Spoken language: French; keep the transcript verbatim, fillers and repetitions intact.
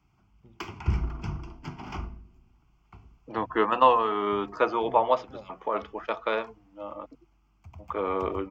Donc euh, maintenant, euh, treize euros par mois, ça peut être un poil trop cher quand même. Euh, donc euh,